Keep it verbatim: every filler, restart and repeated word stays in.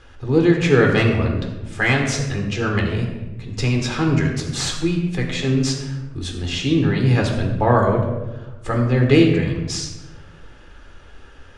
The literature of England, France, and Germany contains hundreds of sweet fictions whose machinery has been borrowed from their daydreams.